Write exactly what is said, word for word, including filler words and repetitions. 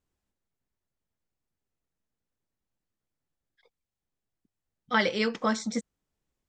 Olha, eu gosto de